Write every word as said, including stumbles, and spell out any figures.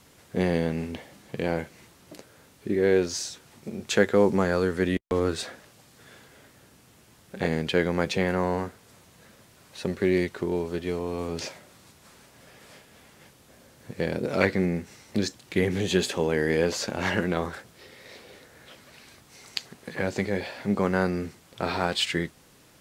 And yeah, you guys check out my other videos and check out my channel. Some pretty cool videos. Yeah, I can, this game is just hilarious. I don't know. Yeah, I think I, I'm going on a hot streak